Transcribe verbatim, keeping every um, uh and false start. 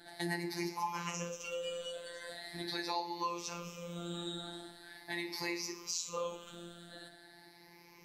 And then he plays momentum, and he plays all the lows, and he plays it slow.